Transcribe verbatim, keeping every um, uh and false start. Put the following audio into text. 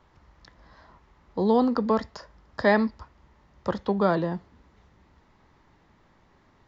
лонгборд кэмп португалия